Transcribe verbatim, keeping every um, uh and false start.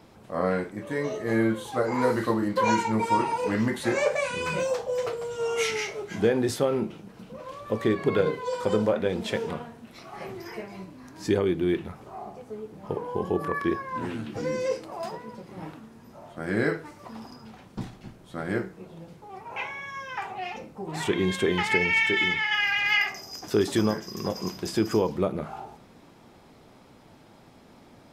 Uh, eating is slightly less because we introduce new food. We mix it. Mm. Then this one, okay, put the cotton bud there and check now. See how you do it now. Hold, hold, hold properly. Mm. Sahib. Sahib. Straight in, straight in, straight in, straight in. So it's still not, not it's still full of blood now.